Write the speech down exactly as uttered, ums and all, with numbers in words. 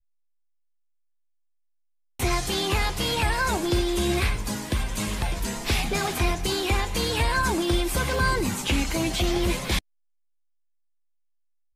Happy, happy Halloween. Now it's happy, happy Halloween. So come on, let's trick or treat.